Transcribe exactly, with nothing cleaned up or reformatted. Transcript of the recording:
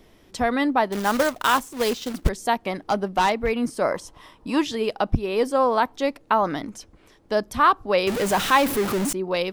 determined by the number of oscillations per second of the vibrating source, usually a piezoelectric element. The top wave is a high-frequency wave